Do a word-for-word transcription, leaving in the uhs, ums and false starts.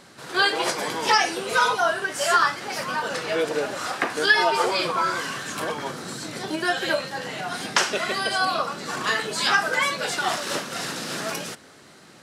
야, 인성이 얼굴 내가 앉을 테니까 내가 볼게요. 그래, 그래. 수현이 씨. 인성 필요 없잖아요.